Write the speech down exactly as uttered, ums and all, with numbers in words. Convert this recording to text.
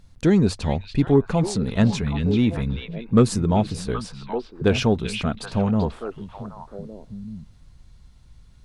During this talk, people were constantly entering and leaving, most of them officers, their shoulder straps torn off.